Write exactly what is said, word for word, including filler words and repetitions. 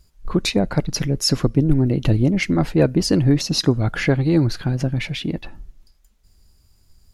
Kuciak hatte zuletzt zu Verbindungen der italienischen Mafia bis in höchste slowakische Regierungskreise recherchiert.